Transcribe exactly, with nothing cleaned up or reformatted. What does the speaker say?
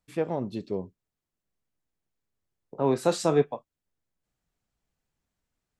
différente, dis-toi. Ah ouais, ça, je savais pas.